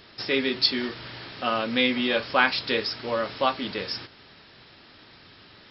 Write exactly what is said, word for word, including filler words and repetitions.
save it to uh, maybe a flash disk or a floppy disk.